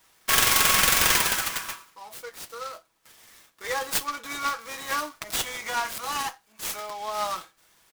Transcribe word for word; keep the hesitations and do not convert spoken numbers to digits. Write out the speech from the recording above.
all fixed up. But yeah, I just want to do that video and show you guys that. So, uh,